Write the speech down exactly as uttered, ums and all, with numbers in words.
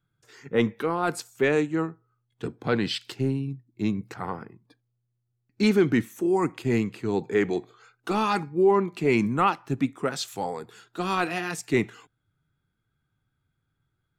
and God's failure to punish Cain in kind. Even before Cain killed Abel, God warned Cain not to be crestfallen. God asked Cain,